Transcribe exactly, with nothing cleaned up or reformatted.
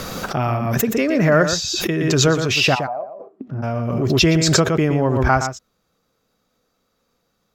Um, I think Damien Harris deserves a shout out, uh, with James Cook being more of a pass.